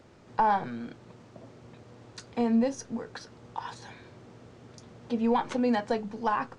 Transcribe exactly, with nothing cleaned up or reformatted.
Um, and this works awesome. If you want something that's like black